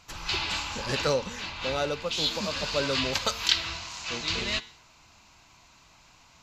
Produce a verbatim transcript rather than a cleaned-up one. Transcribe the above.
Ito, pangalan pa, Tupac ang kapal na mukha. Okay.